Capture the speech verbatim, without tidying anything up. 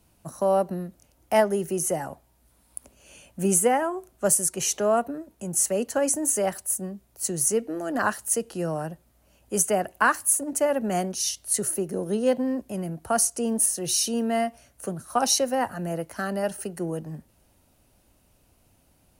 haben Elie Wiesel. Wiesel, was ist gestorben in zweitausendsechzehn zu siebenundachtzig Jahren, ist der achtzehnte Mensch zu figurieren in dem Postdienstregime von choschewe Amerikaner Figuren.